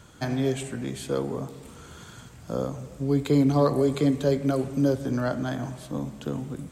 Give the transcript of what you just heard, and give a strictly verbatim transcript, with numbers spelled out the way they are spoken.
And yesterday, so uh, uh, we can't we can't take no nothing right now. So till we